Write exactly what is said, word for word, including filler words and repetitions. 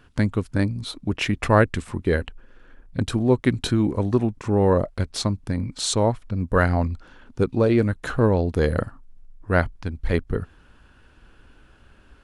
think of things which she tried to forget, and to look into a little drawer at something soft and brown that lay in a curl there, wrapped in paper.